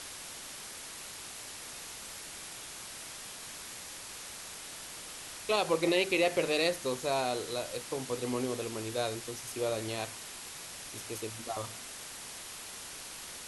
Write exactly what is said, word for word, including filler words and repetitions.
Claro, porque nadie quería perder esto, o sea, la- es como patrimonio de la humanidad, entonces se iba a dañar si es que se juntaba.